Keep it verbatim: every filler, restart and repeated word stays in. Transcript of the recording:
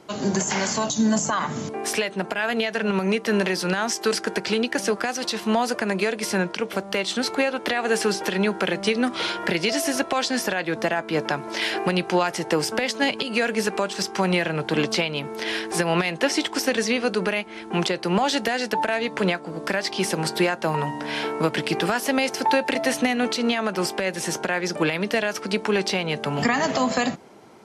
да се насочим насам. След направен ядрено-магнитен резонанс в турската клиника се оказва, че в мозъка на Георги се натрупва течност, която трябва да се отстрани оперативно, преди да се започне с радиотерапията. Манипулацията е успешна и Георги започва с планираното лечение. За момента всичко се развива добре. Момчето може даже да прави по няколко крачки и самостоятелно. Въпреки това семейството е притеснено, че няма да успее да се справи с големите разходи по лечението му. Крайната оферта